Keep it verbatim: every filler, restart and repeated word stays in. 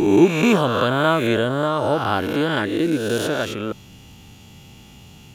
भारतीय नाट्य दिग्दर्शक आशिल्लो.